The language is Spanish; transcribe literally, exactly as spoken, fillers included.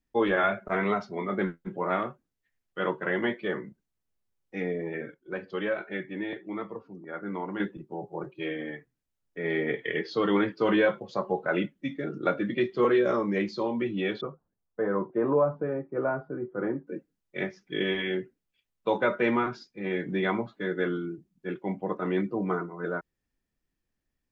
ya está en la segunda temporada, pero créeme que eh, la historia eh, tiene una profundidad enorme, tipo, porque eh, es sobre una historia posapocalíptica, la típica historia donde hay zombies y eso, pero ¿qué lo hace, qué la hace diferente? Es que toca temas, eh, digamos que del, del comportamiento humano, de la